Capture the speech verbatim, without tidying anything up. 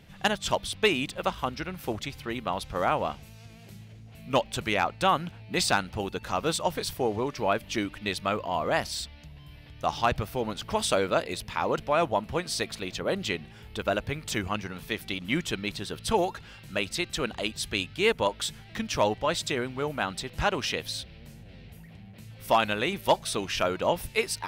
and a top speed of one hundred forty-three miles per hour. Not to be outdone, Nissan pulled the covers off its four-wheel drive Juke Nismo R S. The high-performance crossover is powered by a one point six litre engine, developing two hundred fifty newton meters of torque, mated to an eight-speed gearbox controlled by steering wheel-mounted paddle shifts. Finally, Vauxhall showed off its